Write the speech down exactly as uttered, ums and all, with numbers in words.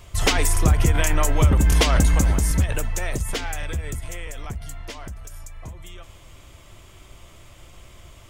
Twice like it ain't nowhere to park. Smack the back side of his head like he barked.